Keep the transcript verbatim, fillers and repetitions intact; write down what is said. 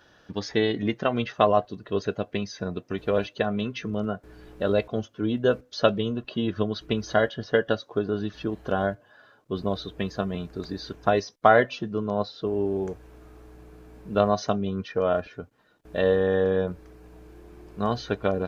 você literalmente falar tudo que você tá pensando, porque eu acho que a mente humana, ela é construída sabendo que vamos pensar certas coisas e filtrar os nossos pensamentos. Isso faz parte do nosso, da nossa mente, eu acho. É... Nossa, cara.